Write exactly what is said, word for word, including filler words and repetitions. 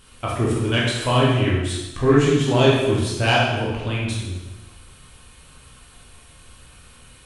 after for the next five years Pershing's life was that of a plainsman.